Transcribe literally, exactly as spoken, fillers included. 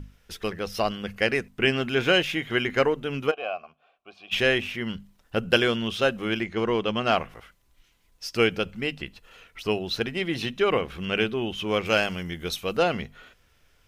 несколько санных карет, принадлежащих великородным дворянам, посещающим отдаленную усадьбу великого рода монархов. Стоит отметить, что среди визитеров, наряду с уважаемыми господами,